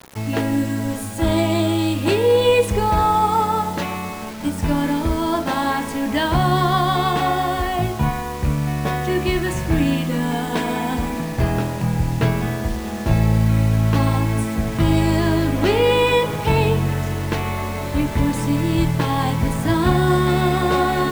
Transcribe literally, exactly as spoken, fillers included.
You say he's gone, he's got of us who died to give us freedom. Hearts filled with hate, we crucified the sun.